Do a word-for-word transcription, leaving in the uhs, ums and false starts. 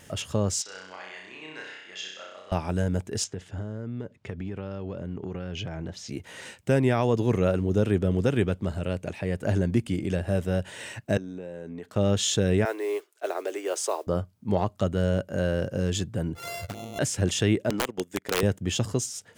أشخاص معينين يجب أن أضع علامة استفهام كبيرة وأن أراجع نفسي. تانيا عوض غرة، المدربة مدربة مهارات الحياة، أهلا بك إلى هذا النقاش. يعني العملية صعبة معقدة جدا. أسهل شيء أن نربط ذكريات بشخص